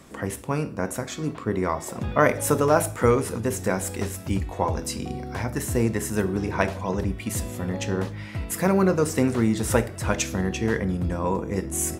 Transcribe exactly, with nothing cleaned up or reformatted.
price point, that's actually pretty awesome. Alright, so the last pros of this desk is the quality. I have to say this is a really high quality piece of furniture. It's kind of one of those things where you just like touch furniture and you know it's